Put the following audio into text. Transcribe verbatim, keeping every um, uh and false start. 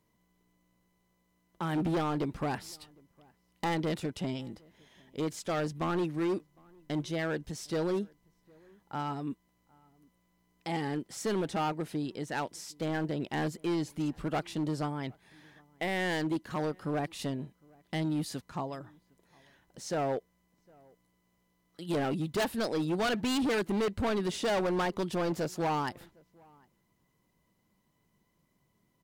I'm beyond impressed and entertained. It stars Bonnie Root and Jared Pastilli. Um, and cinematography is outstanding, as is the production design and the color correction and use of color. So, you know, you definitely, you want to be here at the midpoint of the show when Michael joins us live.